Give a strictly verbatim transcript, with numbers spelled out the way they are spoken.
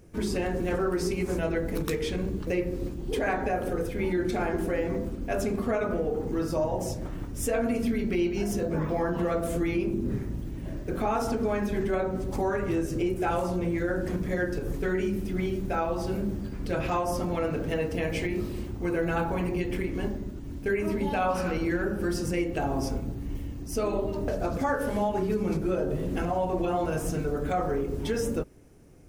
percent never receive another conviction. They track that for a three-year time frame. That's incredible results. seventy-three babies have been born drug-free. The cost of going through drug court is eight thousand dollars a year compared to thirty-three thousand dollars to house someone in the penitentiary where they're not going to get treatment. thirty-three thousand dollars a year versus eight thousand dollars. So apart from all the human good and all the wellness and the recovery, just the